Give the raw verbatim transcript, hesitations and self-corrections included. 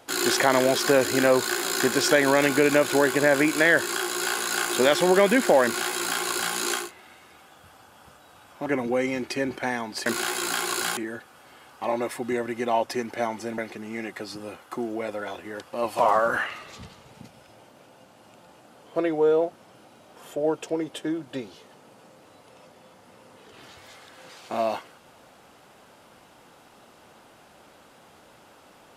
just kind of wants to, you know, get this thing running good enough to where he can have eating air. So that's what we're going to do for him. I'm going to weigh in ten pounds here. I don't know if we'll be able to get all ten pounds in the unit because of the cool weather out here. Of our Honeywell four twenty-two D. Uh,